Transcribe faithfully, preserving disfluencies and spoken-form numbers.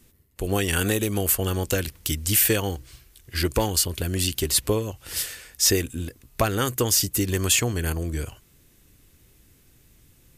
Pour moi, il y a un élément fondamental qui est différent, je pense, entre la musique et le sport. C'est pas l'intensité de l'émotion, mais la longueur.